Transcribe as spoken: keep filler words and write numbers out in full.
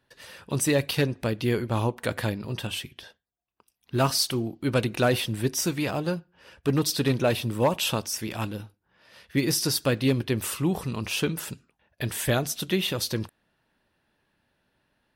und sie erkennt bei dir überhaupt gar keinen Unterschied. Lachst du über die gleichen Witze wie alle? Benutzt du den gleichen Wortschatz wie alle? Wie ist es bei dir mit dem Fluchen und Schimpfen? Entfernst du dich aus dem